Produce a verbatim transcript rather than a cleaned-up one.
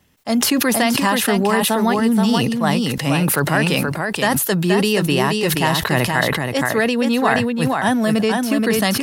And two percent cash rewards on what you need, like paying for parking. That's the beauty of the Active Cash credit card. It's ready when you are, with unlimited two percent